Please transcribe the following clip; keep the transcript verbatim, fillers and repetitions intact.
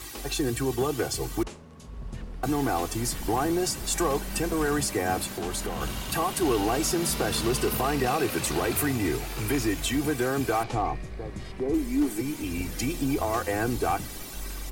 Infection into a blood vessel with abnormalities, blindness, stroke, temporary scabs, or scar. Talk to a licensed specialist to find out if it's right for you. Visit Juvederm dot com. That's J U V E D E R M dot com.